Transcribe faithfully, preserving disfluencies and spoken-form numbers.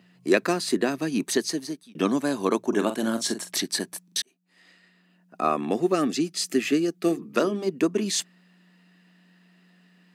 jaká si dávají předsevzetí do nového roku devatenáct set třicet tři. A mohu vám říct, že je to velmi dobrý způsob.